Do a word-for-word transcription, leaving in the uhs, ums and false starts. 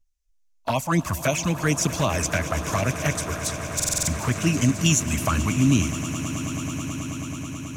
Offering professional-grade supplies backed by product experts, you quickly and easily find what you need.